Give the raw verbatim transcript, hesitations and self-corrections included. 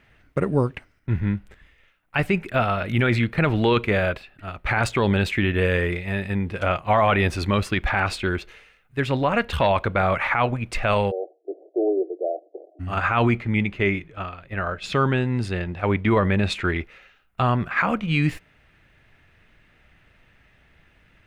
but it worked. Mm-hmm. I think, uh, you know, as you kind of look at uh, pastoral ministry today, and, and uh, our audience is mostly pastors, there's a lot of talk about how we tell the story of the gospel, mm-hmm. uh, how we communicate uh, in our sermons and how we do our ministry. Um, how do you th-